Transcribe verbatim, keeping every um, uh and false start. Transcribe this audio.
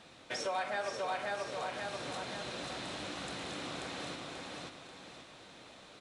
So I have, so I have, so I have, so I have.